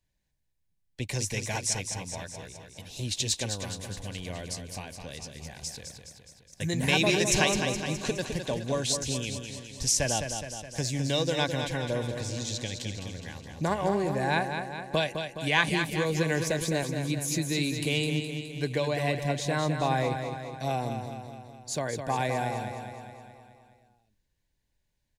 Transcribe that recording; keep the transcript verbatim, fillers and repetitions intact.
Because, because they got, they got Saquon Barkley, and he's just going to run for twenty yards in five plays if he has to. Like and then maybe the Titans, you couldn't have picked a worse team to set up, because you know they're not going to turn it over because he's just going to keep it on the ground. Not only that, but yeah, he throws an interception that leads to the game, the go-ahead touchdown by, um, sorry, by... Uh,